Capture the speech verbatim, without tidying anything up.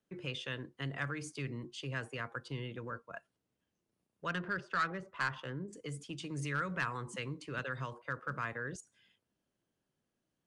patient and every student she has the opportunity to work with. One of her strongest passions is teaching zero balancing to other healthcare providers